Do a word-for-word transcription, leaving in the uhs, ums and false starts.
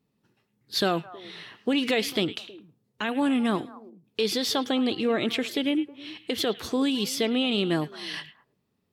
So, what do you guys think? I want to know. Is this something that you are interested in? If so, please send me an email.